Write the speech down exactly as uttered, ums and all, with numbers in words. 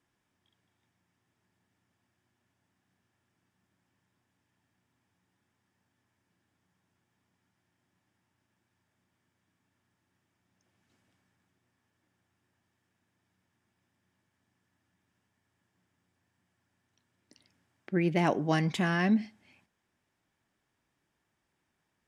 Breathe out one time.